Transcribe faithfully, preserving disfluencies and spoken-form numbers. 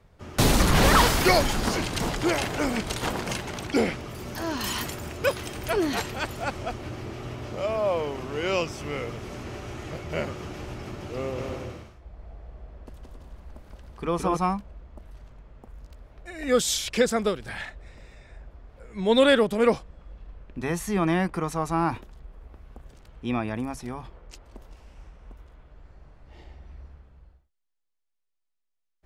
Oh, real smooth.黒沢さん。よし、計算通りだ。モノレールを止めろ。ですよね、黒沢さん。今やりますよ。